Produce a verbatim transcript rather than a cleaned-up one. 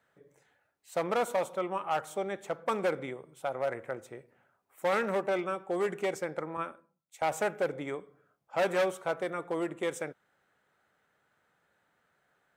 સમરસ હોસ્ટેલમાં આઠસો ને છપ્પન દર્દીઓ સારવાર હેઠળ છે. ફર્ન હોટેલના કોવિડ કેર સેન્ટરમાં છાસઠ દર્દીઓ, હજ હાઉસ ખાતેના કોવિડ કેર સેન્ટર